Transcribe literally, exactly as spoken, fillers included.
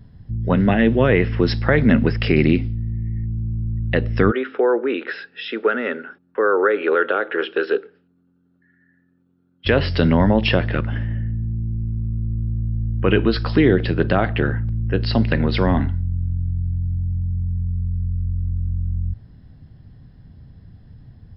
When my wife was pregnant with Katie, at thirty-four weeks, she went in for a regular doctor's visit. Just a normal checkup. But it was clear to the doctor that something was wrong.